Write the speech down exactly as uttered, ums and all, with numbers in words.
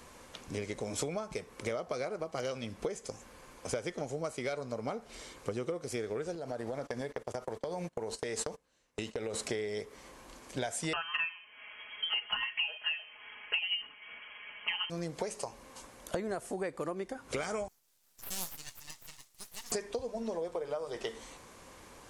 Y el que consuma, que, que va a pagar, va a pagar un impuesto. O sea, así como fuma cigarro normal, pues yo creo que si legalizas la marihuana tendría que pasar por todo un proceso y que los que la cien un impuesto. ¿Hay una fuga económica? Claro. Todo el mundo lo ve por el lado de que